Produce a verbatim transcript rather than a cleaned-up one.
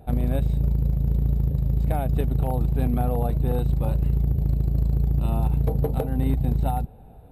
I mean, this it's kind of typical of thin metal like this, but uh, underneath inside